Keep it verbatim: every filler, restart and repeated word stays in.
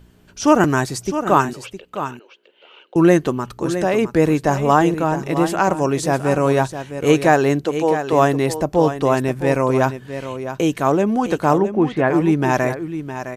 Suoranaisesti kannustetaan. Kun lentomatkoista ei peritä lainkaan edes arvonlisäveroja, eikä lentopolttoaineesta polttoaineveroja, eikä ole muitakaan lukuisia ylimääräisiä